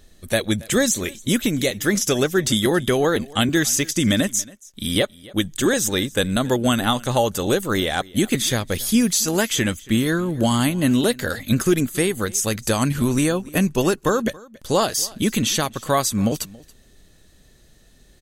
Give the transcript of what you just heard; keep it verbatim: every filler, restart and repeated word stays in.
that with Drizzly, you can get drinks delivered to your door in under sixty minutes? Yep, with Drizzly, the number one alcohol delivery app, you can shop a huge selection of beer, wine, and liquor, including favorites like Don Julio and Bullet Bourbon. Plus, you can shop across multiple